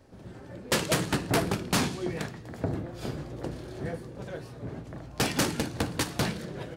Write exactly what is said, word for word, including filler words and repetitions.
Muy bien. Eso, otra vez.